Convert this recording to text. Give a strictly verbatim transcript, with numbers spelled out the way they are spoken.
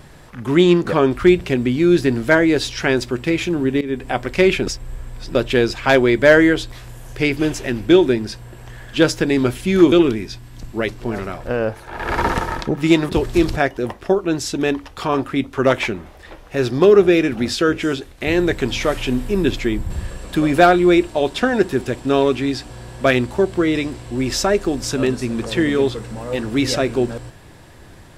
Green yep. concrete can be used in various transportation-related applications, such as highway barriers, pavements, and buildings, just to name a few abilities, Wright pointed out. Uh, the environmental impact of Portland cement concrete production has motivated researchers and the construction industry to evaluate alternative technologies by incorporating recycled cementing materials and recycled